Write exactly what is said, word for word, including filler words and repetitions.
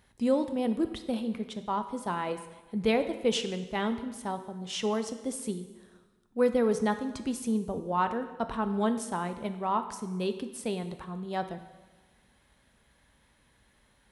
The old man whipped the handkerchief off his eyes, and there the fisherman found himself on the shores of the sea, where there was nothing to be seen but water upon one side and rocks and naked sand upon the other.